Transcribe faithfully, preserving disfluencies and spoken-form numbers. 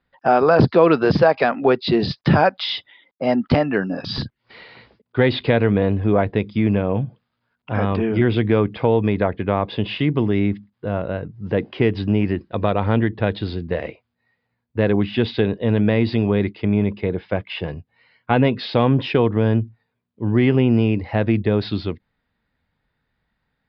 Uh, let's go to the second, which is touch and tenderness. Grace Ketterman, who I think you know, um, years ago told me, Doctor Dobson, she believed uh, that kids needed about one hundred touches a day, that it was just an, an amazing way to communicate affection. I think some children really need heavy doses of